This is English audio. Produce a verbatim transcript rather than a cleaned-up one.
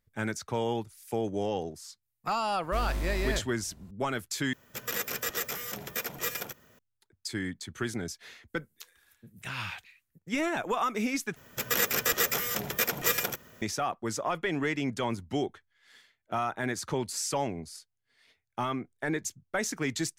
and it's called Four Walls. Ah, right, yeah, yeah. Which was one of two to to prisoners. But, God, yeah, well, um, here's the this up was I've been reading Don's book, uh, and it's called Songs. Um, and it's basically just